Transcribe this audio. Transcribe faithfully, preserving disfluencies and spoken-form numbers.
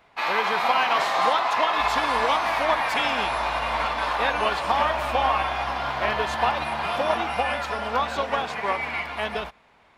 There's your final, one twenty-two, one fourteen. It was hard fought, and despite forty points from Russell Westbrook and the